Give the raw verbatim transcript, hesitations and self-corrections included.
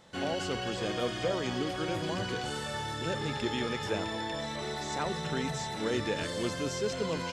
also present a very lucrative market. Let me give you an example. South Crete Spray Deck was the system of